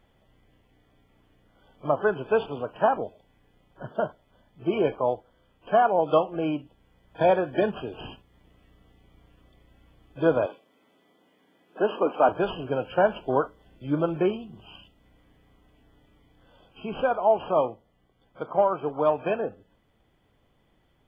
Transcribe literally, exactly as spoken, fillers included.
My friends, if this was a cattle vehicle, cattle don't need padded benches, do they? This looks like this is going to transport human beings. She said also, the cars are well vented.